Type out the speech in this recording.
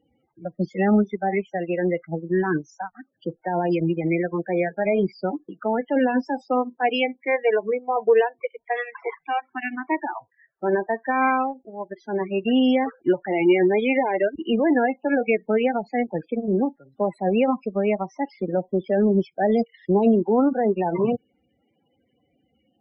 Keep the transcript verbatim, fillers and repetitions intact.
Los funcionarios municipales salieron detrás de un lanza que estaba ahí en Villanelo con calle Paraíso, y como estos lanzas son parientes de los mismos ambulantes que están en el sector, fueron atacados. Fueron atacados, hubo personas heridas, los carabineros no llegaron, y bueno, esto es lo que podía pasar en cualquier minuto. Pues sabíamos que podía pasar si los funcionarios municipales no hay ningún reglamento.